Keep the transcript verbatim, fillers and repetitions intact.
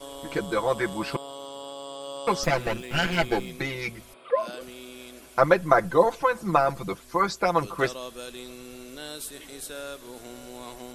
quête de rendez-vous. Someone I have a big. I met my girlfriend's mom for the first time on Christmas.